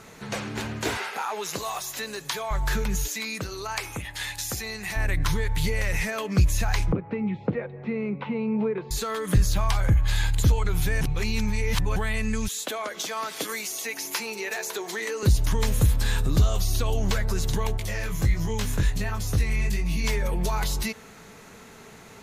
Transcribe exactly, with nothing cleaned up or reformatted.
I was lost in the dark, couldn't see the light. Sin had a grip, yeah, it held me tight. But then you stepped in, king, with a servant's heart. Toward a veil, brand new start. John three sixteen, yeah, that's the realest proof. Love so reckless, broke every roof. Now I'm standing here, watched it.